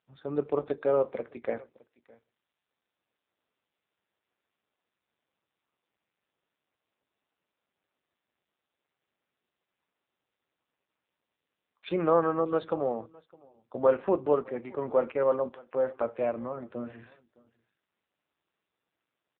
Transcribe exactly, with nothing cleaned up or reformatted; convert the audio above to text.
Es un deporte caro de practicar. Sí, no, no, no, no es como, como el fútbol, que aquí con cualquier balón pues, puedes patear, ¿no? Entonces,